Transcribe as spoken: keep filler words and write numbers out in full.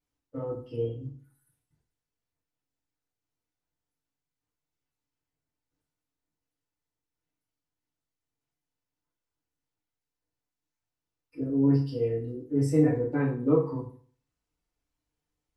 Ok. Uy, qué escenario tan loco.